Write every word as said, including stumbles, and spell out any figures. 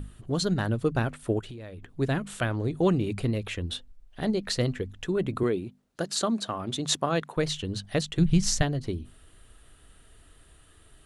was a man of about forty-eight, without family or near connections, and eccentric to a degree that sometimes inspired questions as to his sanity.